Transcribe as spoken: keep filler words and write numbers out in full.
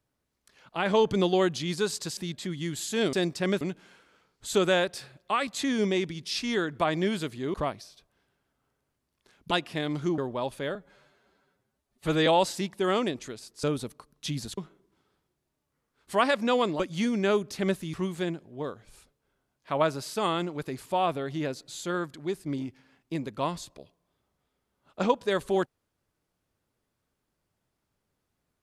I hope in the Lord Jesus to see to you soon, send Timothy, so that I too may be cheered by news of you, Christ. Like him who are welfare, for they all seek their own interests, those of Jesus. For I have no one but you know Timothy's proven worth, how as a son with a father he has served with me in the gospel. I hope therefore